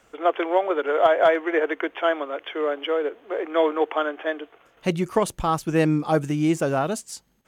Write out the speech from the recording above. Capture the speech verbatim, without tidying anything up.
There's nothing wrong with it. I, I really had a good time on that tour. I enjoyed it. No, no pun intended. Had you crossed paths with them over the years, those artists?